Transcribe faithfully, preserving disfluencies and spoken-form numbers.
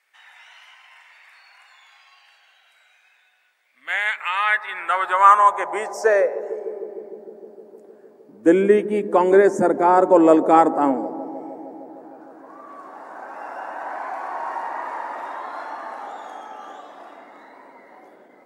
मैं आज इन नौजवानों के बीच से दिल्ली की कांग्रेस सरकार को ललकारता हूं।